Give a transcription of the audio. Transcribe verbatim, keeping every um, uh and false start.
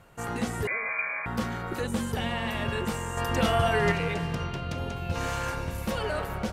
This is the saddest story.